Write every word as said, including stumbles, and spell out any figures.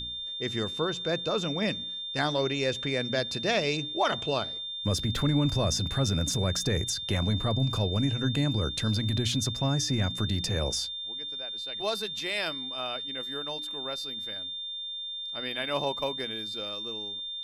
If your first bet doesn't win, download E S P N Bet today. What a play. Must be twenty-one plus and present in select states. Gambling problem? Call one eight hundred gambler. Terms and conditions apply. See app for details. We'll get to that in a second. Was a jam, uh, you know, if you're an old school wrestling fan. I mean, I know Hulk Hogan is a little